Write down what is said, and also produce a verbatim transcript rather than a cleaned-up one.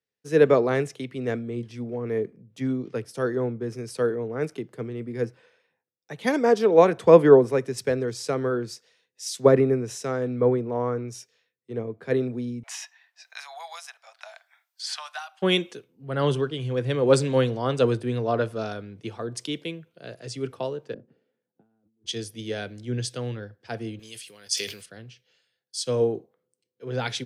is it about landscaping that made you wanna do like, start your own business, start your own landscape company? Because I can't imagine a lot of twelve-year-olds like to spend their summers sweating in the sun, mowing lawns, you know, cutting weeds. S so what was it about that? So at that point, when I was working here with him, I wasn't mowing lawns. I was doing a lot of um, the hardscaping, uh, as you would call it, uh, which is the um, unistone or pavé uni, if you want to say it in French. So it was actually